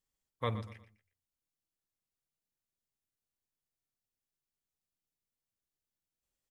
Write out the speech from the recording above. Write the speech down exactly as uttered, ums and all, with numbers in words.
اتفضل.